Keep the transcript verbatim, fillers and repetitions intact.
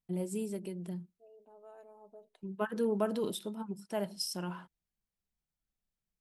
لذيذة جدا. يعني بقى بقراها برضه. برضو برضو أسلوبها مختلف الصراحة.